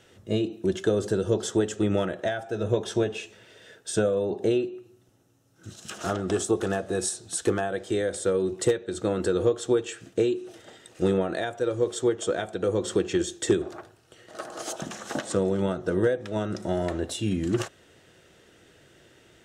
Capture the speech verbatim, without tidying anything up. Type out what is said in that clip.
eight, which goes to the hook switch. We want it after the hook switch. So eight, I'm just looking at this schematic here. So tip is going to the hook switch. eight, we want after the hook switch. So after the hook switch is two. So we want the red one on the two.